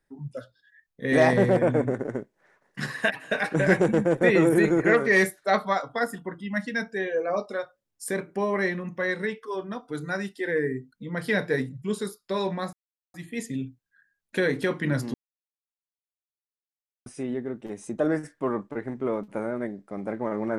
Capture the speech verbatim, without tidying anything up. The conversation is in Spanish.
preguntas. Eh, sí, sí, creo que está fácil, porque imagínate la otra, ser pobre en un país rico, no, pues nadie quiere, imagínate, incluso es todo más difícil. ¿Qué, qué opinas tú? Sí, yo creo que sí. Tal vez, por, por ejemplo, tratando de encontrar como alguna